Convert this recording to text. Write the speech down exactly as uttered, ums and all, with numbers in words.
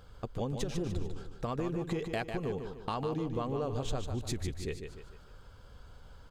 পঞ্চাশোর্ধ্ব তাদের মুখে এখনো আমরি বাংলা ভাষা ঘুরছে ফিরছে।